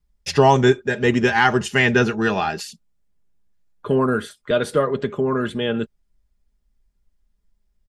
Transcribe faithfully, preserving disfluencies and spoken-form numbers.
strong that, that maybe the average fan doesn't realize? Corners. Got to start with the corners, man. The